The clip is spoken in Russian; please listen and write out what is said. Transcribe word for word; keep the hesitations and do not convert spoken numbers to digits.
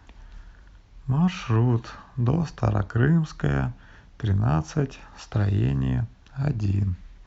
маршрут до старокрымская тринадцать строение один